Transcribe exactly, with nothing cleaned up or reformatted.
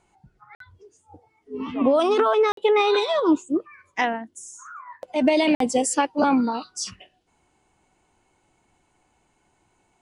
Bu oyunları oynarken eğleniyor musun? Evet. Ebelemece, saklambaç.